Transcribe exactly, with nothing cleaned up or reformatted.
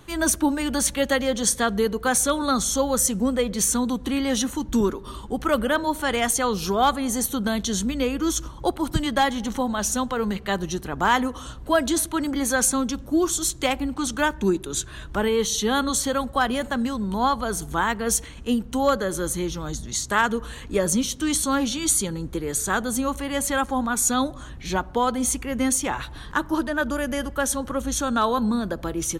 Minas, por meio da Secretaria de Estado da Educação, lançou a segunda edição do Trilhas de Futuro. O programa oferece aos jovens estudantes mineiros oportunidade de formação para o mercado de trabalho com a disponibilização de cursos técnicos gratuitos. Para este ano, serão quarenta mil novas vagas em todas as regiões do estado e as instituições de ensino interessadas em oferecer a formação já podem se credenciar. A coordenadora da Educação Profissional, Amanda Aparecida